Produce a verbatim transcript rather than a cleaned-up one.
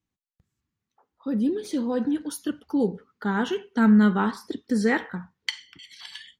Ходімо сьогодні у стрип-клуб, кажуть, там нова стриптизерка.